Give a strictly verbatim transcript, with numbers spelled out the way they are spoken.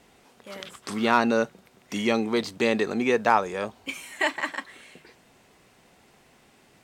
Yes. Brianna, the young rich bandit. Let me get a dollar, yo.